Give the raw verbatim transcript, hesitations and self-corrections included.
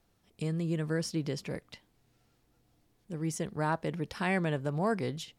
in the University District. The recent rapid retirement of the mortgage